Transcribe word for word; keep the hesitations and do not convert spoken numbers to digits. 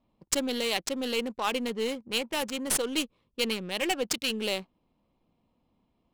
அச்சமில்லை அச்சமில்லைன்னு பாடினது நேதாஜின்னு சொல்லி என்னைய மிரள வச்சுட்டீங்களே.